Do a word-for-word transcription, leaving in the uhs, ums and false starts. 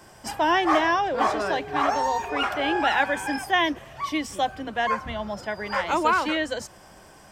It's fine now. It was just like kind of a little freak thing, but ever since then, she's slept in the bed with me almost every night. Oh, so wow. She is a